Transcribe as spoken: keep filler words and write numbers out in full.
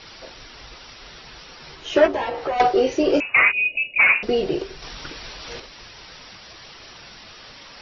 Show that core A C is B D.